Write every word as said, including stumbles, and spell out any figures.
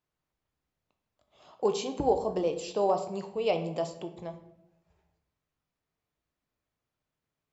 Очень плохо, блядь, что у вас нихуя недоступно.